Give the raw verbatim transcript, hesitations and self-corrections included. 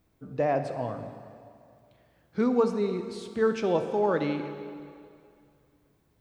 Dad's arm. Who was the spiritual authority